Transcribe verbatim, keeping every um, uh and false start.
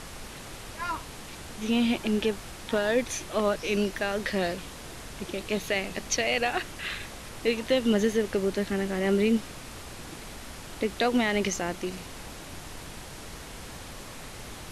ये है इनके बर्ड्स और इनका घर। देखिए कैसा है, अच्छा है ना। ये कितने मज़े से कबूतर खाना खा रहे हैं। अमरीन टिकटॉक में आने के साथ ही